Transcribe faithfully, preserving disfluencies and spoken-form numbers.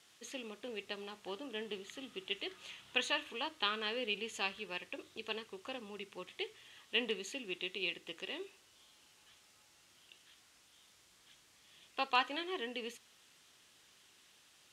Whistle மட்டும் விட்டோம்னா போதும். ரெண்டு விசில் விட்டுட்டு ப்ரெஷர் ஃபுல்லாக தானாகவே ரிலீஸ் ஆகி வரட்டும். இப்போ நான் குக்கரை மூடி போட்டுட்டு ரெண்டு விசில் விட்டுட்டு எடுத்துக்கிறேன். இப்போ பார்த்தீங்கன்னா நான் ரெண்டு விசில்